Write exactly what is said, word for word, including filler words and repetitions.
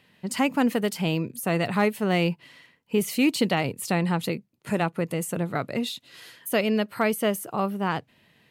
take one for the team so that hopefully his future dates don't have to put up with this sort of rubbish. So in the process of that,